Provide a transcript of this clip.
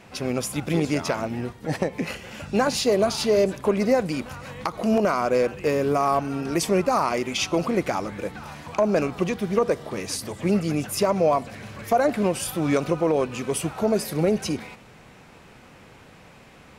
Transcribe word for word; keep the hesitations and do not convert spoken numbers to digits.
Siamo i nostri primi dieci anni. nasce, nasce con l'idea di accomunare eh, la, le sonorità Irish con quelle calabre. Almeno il progetto pilota è questo, quindi iniziamo a fare anche uno studio antropologico su come strumenti